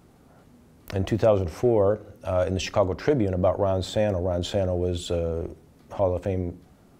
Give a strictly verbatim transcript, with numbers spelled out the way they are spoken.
In two thousand four, uh, in the Chicago Tribune about Ron Santo, Ron Santo was uh, Hall of Fame